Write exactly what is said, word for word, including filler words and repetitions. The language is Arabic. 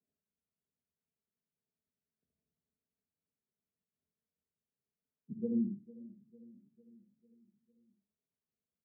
جميل.